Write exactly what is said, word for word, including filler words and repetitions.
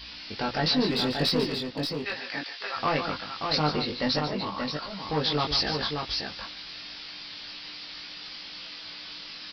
Tai syntyisi aika, saati sitten se pois lapselta.